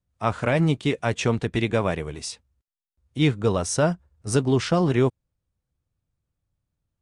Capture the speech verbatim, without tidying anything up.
Охранники о чем-то переговаривались. Их голоса заглушал рев